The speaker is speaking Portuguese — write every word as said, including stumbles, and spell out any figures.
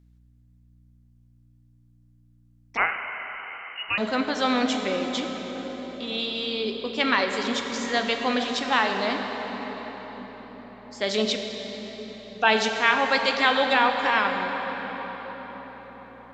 No Campus ao Monte Verde. E o que mais? A gente precisa ver como a gente vai, né? Se a gente vai de carro, vai ter que alugar o carro.